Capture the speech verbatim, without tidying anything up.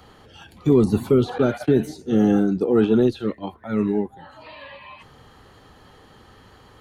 He was the first blacksmith and the originator of ironworking.